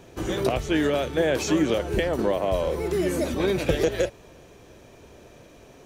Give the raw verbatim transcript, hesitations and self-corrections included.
I see right now she's a camera hog.